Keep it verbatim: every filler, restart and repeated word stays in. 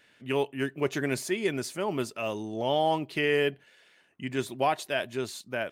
you'll you're what you're going to see in this film is a long kid. You just watch that just that